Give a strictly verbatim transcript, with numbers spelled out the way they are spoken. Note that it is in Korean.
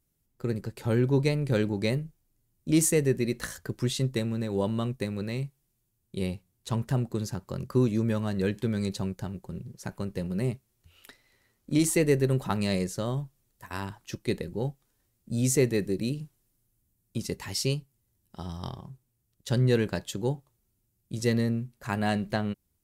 그러니까 결국엔 결국엔 일 세대들이 다 그 불신 때문에 원망 때문에 예 정탐꾼 사건 그 유명한 열두 명의 정탐꾼 사건 때문에 일 세대들은 광야에서 다 죽게 되고 이 세대들이 이제 다시 어, 전열을 갖추고 이제는 가나안 땅